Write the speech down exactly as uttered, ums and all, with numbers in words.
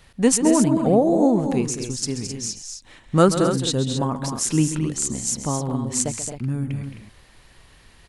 This morning, all the faces were serious. Most of them showed marks of sleeplessness following the second murder.